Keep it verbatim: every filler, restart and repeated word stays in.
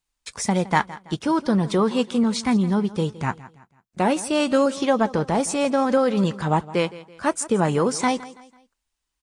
築された異教徒の城壁の下に伸びていた。大聖堂広場と大聖堂通りに代わって、かつては要塞